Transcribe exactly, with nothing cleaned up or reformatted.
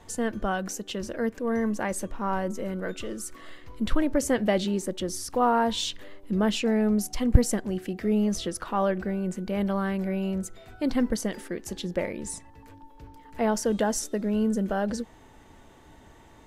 percent bugs such as earthworms, isopods, and roaches, and twenty percent veggies such as squash and mushrooms, ten percent leafy greens such as collard greens and dandelion greens, and ten percent fruits such as berries. I also dust the greens and bugs